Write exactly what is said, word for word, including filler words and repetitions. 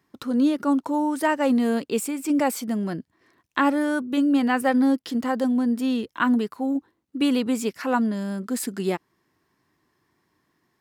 गथ'नि एकाउन्टखौ जागायनो एसे जिंगा सिदोंमोन आरो बेंक मेनेजारनो खिन्थादोंमोन दि आं बेखौ बेले बेजे खालामनो गोसो गैया।